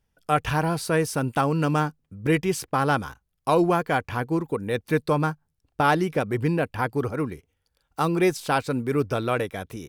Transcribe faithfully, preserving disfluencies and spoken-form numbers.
अठार सय सन्ताउन्नमा ब्रिटिस पालामा औवाका ठाकुरको नेतृत्वमा पालीका विभिन्न ठाकुरहरूले अङ्ग्रेज शासनविरुद्ध लडेका थिए।